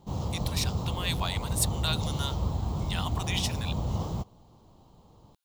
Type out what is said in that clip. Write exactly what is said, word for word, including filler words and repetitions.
ഇത്ര ശക്തമായ വൈമനസ്യം ഉണ്ടാകുമെന്ന് ഞാൻ പ്രതീക്ഷിച്ചിരുന്നില്ല.